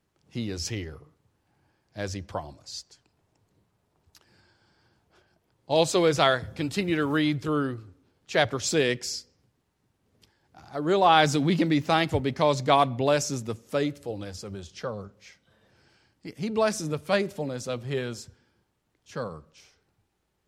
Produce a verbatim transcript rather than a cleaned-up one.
He is here, as He promised. Also, as I continue to read through chapter six, I realize that we can be thankful because God blesses the faithfulness of His church. He blesses the faithfulness of His church.